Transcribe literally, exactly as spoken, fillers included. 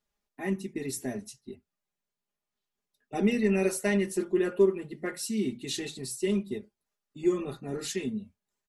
антиперистальтики. По мере нарастания циркуляторной гипоксии кишечной стенки, ионных нарушений,